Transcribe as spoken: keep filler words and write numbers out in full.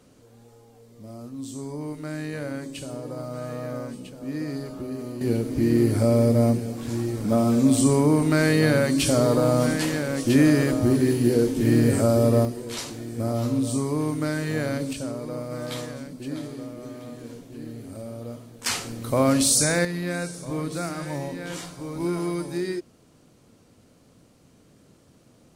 منظومه کرم بی بی حرم، منظومه کرم بی بی بی حرم، منظومه کرم بی بی حرم. کاش سید بودم و بودی